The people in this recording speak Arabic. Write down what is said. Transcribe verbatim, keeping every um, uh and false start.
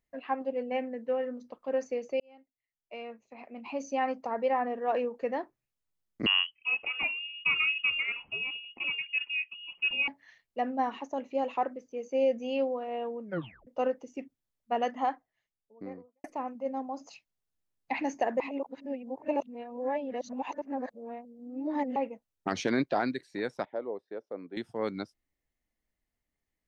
الحمد لله من الدول المستقرة سياسيا. آه، في- من حيث يعني التعبير عن الرأي وكده. لما حصل فيها الحرب السياسية دي و- والناس اضطرت تسيب بلدها مم. وجت عندنا مصر. احنا استقبلنا بكرة هواي عشان حدثنا مهنجة. عشان انت عندك سياسة حلوة وسياسة نظيفة الناس